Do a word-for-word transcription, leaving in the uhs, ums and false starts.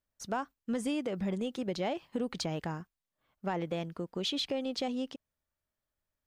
صبح مزید بڑھنے کی بجائے رک جائے گا۔ والدین کو کوشش کرنی چاہیے کہ